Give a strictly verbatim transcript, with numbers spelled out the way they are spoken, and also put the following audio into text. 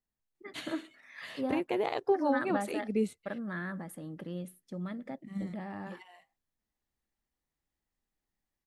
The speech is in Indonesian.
Ya, Tapi katanya aku pernah ngomongnya bahasa bahasa Inggris. pernah bahasa Inggris, cuman kan Hmm, udah ya.